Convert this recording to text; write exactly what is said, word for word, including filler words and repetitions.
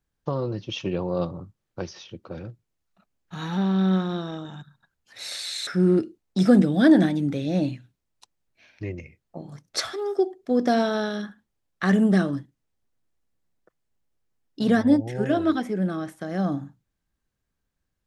추천해 주실 영화가 있으실까요? 아, 그, 이건 영화는 아닌데, 네네. 어, 천국보다 아름다운 이라는 어, 드라마가 새로 나왔어요.